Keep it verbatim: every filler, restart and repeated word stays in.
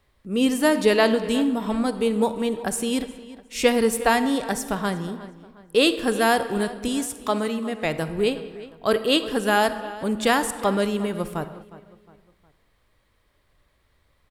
میرزا جلال الدین محمد بن مؤمن اسیر شہرستانی اصفہانی ایک ہزار انتیس قمری میں پیدا ہوئے اور ایک ہزار انچاس قمری میں وفات